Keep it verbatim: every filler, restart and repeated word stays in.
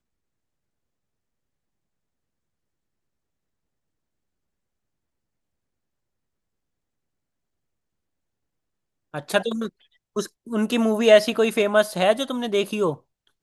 अच्छा, तुम उस उनकी मूवी ऐसी कोई फेमस है जो तुमने देखी हो?